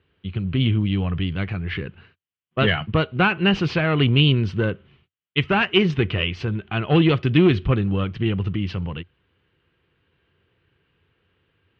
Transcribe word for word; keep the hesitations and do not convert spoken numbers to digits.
You can be who you want to be, that kind of shit. But, yeah. but that necessarily means that if that is the case, and, and all you have to do is put in work to be able to be somebody,